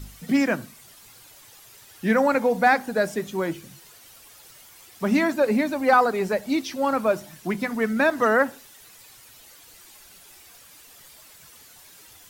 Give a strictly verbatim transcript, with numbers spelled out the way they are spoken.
beat him. You don't want to go back to that situation. But here's the, here's the reality, is that each one of us, we can remember